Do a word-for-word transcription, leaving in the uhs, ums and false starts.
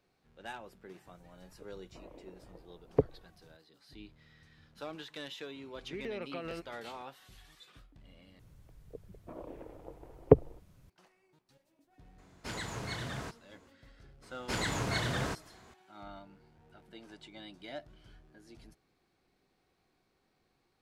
But that was a pretty fun one. It's really cheap too. This one's a little bit more expensive, as you'll see. So I'm just going to show you what you're going to need to start off. So, list um, of things that you're going to get, as you can see.